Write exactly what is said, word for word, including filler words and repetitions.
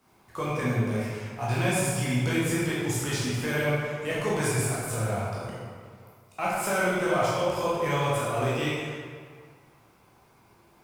kontinentech a dnes sdílí principy úspěšných firm jako business akcelerátor. Akcelerujte váš obchod, inovace a lidi